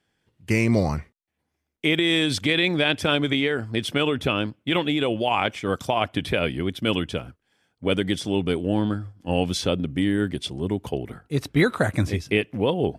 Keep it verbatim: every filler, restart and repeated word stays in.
Game on. It is getting that time of the year. It's Miller time. You don't need a watch or a clock to tell you. It's Miller time. Weather gets a little bit warmer. All of a sudden, the beer gets a little colder. It's beer cracking season. It, it whoa.